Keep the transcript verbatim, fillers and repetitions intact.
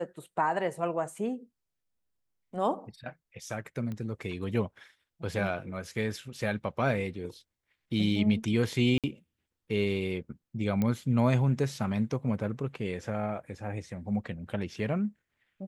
de tus padres o algo así, ¿no? Exa- Exactamente lo que digo yo. O Ujú, sea, no es que es- sea el papá de ellos. Y mi ujú, tío sí, eh, digamos, no dejó un testamento como tal porque esa, esa gestión como que nunca la hicieron,